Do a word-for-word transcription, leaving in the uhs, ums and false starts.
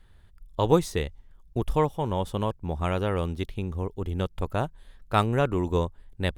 অৱশ্যে, ওঠৰশ ন চনত মহাৰাজা ৰঞ্জিত সিংহৰ অধীনত থকা কাংৰা দুৰ্গ নেপালৰ পৰা আঁতৰাই পেলোৱা হৈছিল।